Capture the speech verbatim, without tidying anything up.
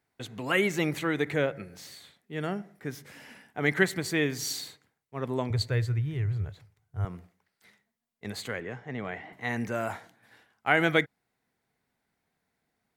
just blazing through the curtains, you know? Because, I mean, Christmas is one of the longest days of the year, isn't it? Um, in Australia, anyway. And uh, I remember